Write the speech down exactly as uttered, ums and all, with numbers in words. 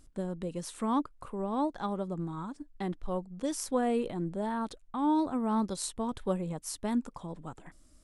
The biggest frog crawled out of the mud and poked this way and that all around the spot where he had spent the cold weather.